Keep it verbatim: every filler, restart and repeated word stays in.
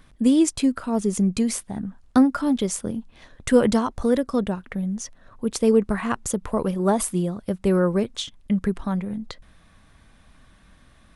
These two causes induced them, unconsciously, to adopt political doctrines which they would perhaps support with less zeal if they were rich and preponderant.